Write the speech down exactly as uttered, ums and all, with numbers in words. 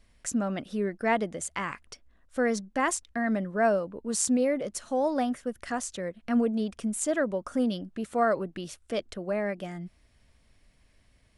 Next moment he regretted this act, for his best ermine robe was smeared its whole length with custard and would need considerable cleaning before it would be fit to wear again.